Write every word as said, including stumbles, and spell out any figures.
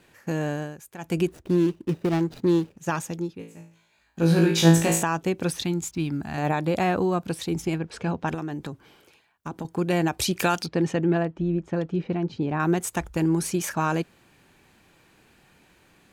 strategických i finančních zásadních věcí rozhodují členské státy prostřednictvím Rady E U a prostřednictvím Evropského parlamentu. A pokud je například ten sedmiletý, víceletý finanční rámec, tak ten musí schválit